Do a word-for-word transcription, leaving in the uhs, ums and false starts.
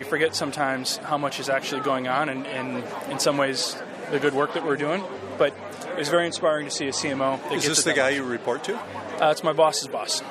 You forget sometimes how much is actually going on, and, and in some ways the good work that we're doing. But it was very inspiring to see a C M O. That is this the guy you report to? Uh, it's my boss's boss.